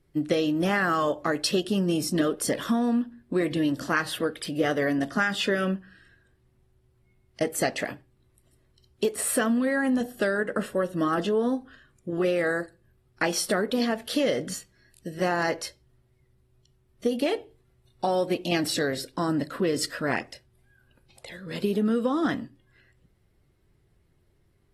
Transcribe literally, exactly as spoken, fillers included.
They now are taking these notes at home. We're doing classwork together in the classroom, et cetera. It's somewhere in the third or fourth module where I start to have kids that they get all the answers on the quiz correct. They're ready to move on.